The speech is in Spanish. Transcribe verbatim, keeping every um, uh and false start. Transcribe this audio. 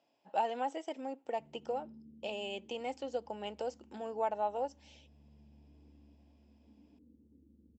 Además de ser muy práctico, eh, tienes tus documentos muy guardados